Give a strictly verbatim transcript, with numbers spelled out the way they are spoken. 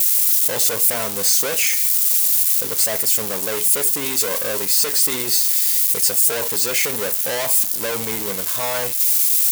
Also found this switch. It looks like it's from the late fifties or early sixties. It's a four position. You have off, low, medium, and high.